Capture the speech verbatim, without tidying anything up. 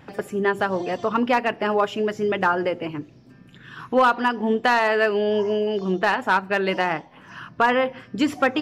पसीना सा हो गया, तो हम क्या करते हैं वॉशिंग मशीन में डाल देते हैं, वो अपना घूमता है घूमता है साफ कर लेता है। पर जिस पट्टी